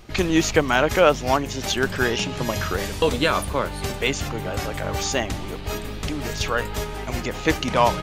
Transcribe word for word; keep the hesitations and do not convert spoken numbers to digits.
You can use Schematica as long as it's your creation from like creative. Oh yeah, of course. Basically guys, like I was saying, we do this, right? And we get fifty dollars.